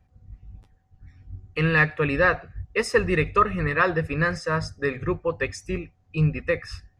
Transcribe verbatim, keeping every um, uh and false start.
En la actualidad es el director general de finanzas del grupo textil Inditex.